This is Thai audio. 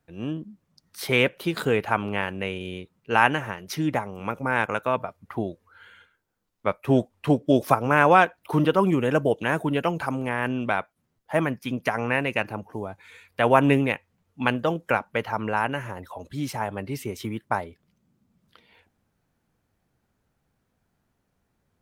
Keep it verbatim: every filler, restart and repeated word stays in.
เชฟที่เคยทำงานในร้านอาหารชื่อดังมากๆแล้วก็แบบถูกแบบถูกถูกปลูกฝังมาว่าคุณจะต้องอยู่ในระบบนะคุณจะต้องทำงานแบบให้มันจริงจังนะในการทำครัวแต่วันนึงเนี่ยมันต้องกลับไปทำร้านอาหารของพี่ชายมันที่เสียชีวิตไป